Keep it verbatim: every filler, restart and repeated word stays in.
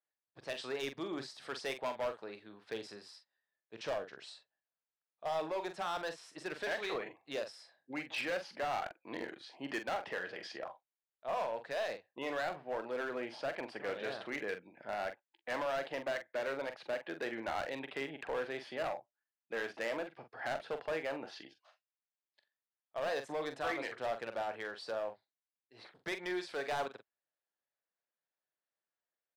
potentially a boost for Saquon Barkley, who faces the Chargers. Uh, Logan Thomas, is it officially? Actually, yes. We just got news. He did not tear his A C L. Oh, okay. Ian Rappaport literally seconds ago oh, just yeah. tweeted, uh, M R I came back better than expected. They do not indicate he tore his A C L. There is damage, but perhaps he'll play again this season. All right, it's Logan Thomas we're talking about here. So, big news for the guy with the